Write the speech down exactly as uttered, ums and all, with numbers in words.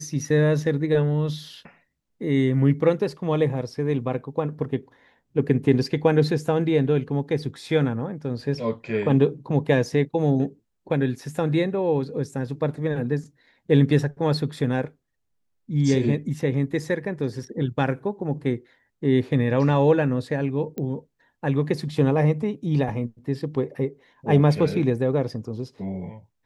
sí se debe hacer, digamos, eh, muy pronto es como alejarse del barco, cuando, porque lo que entiendo es que cuando se está hundiendo, él como que succiona, ¿no? Entonces, Ok, cuando como que hace como, cuando él se está hundiendo o, o está en su parte final, des- él empieza como a succionar y, hay, gen- sí, y si hay gente cerca, entonces el barco como que eh, genera una ola, no sé, algo, o- algo que succiona a la gente y la gente se puede, hay, hay ok. más posibilidades de ahogarse. Entonces, Uh.